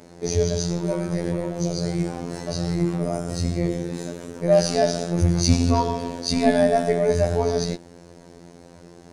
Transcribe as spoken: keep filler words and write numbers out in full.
Así que gracias, los felicito, sigan adelante con estas cosas.